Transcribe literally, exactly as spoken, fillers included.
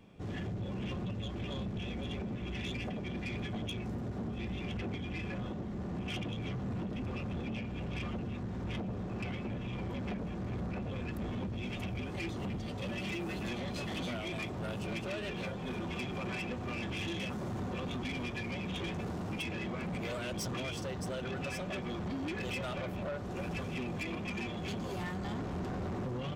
We'll add some more states later in the summer, if not before. Indiana.